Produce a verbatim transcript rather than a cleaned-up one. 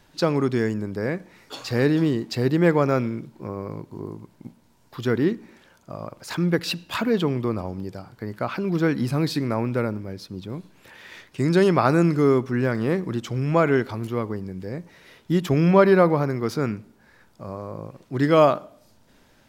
장으로 되어 있는데 재림이 재림에 관한 어, 그 구절이 어, 삼백십팔 회 정도 나옵니다. 그러니까 한 구절 이상씩 나온다라는 말씀이죠. 굉장히 많은 그 분량의 우리 종말을 강조하고 있는데 이 종말이라고 하는 것은 어, 우리가